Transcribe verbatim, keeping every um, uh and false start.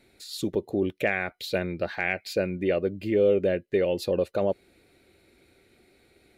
super cool caps and the hats and the other gear that they all sort of come up